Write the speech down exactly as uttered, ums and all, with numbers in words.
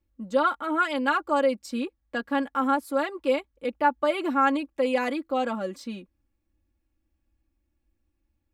जँ अहाँ एना करैत छी तखन अहाँ स्वयंकेँ एकटा पैघ हानिक तैयारी कऽ रहल छी।